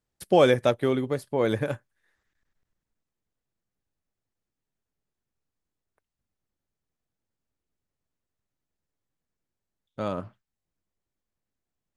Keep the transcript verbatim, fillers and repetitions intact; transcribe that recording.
Spoiler, tá? Porque eu ligo pra spoiler. Ah.